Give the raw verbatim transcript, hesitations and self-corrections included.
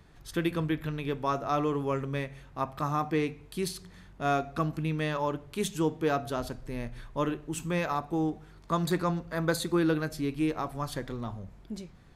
Study complete करने के बाद ऑल ओवर वर्ल्ड में आप कहाँ पे किस कंपनी में और किस जॉब पे आप जा सकते हैं, और उसमें आपको कम से कम एम्बेसी को ये लगना चाहिए कि आप वहाँ सेटल ना हो जी।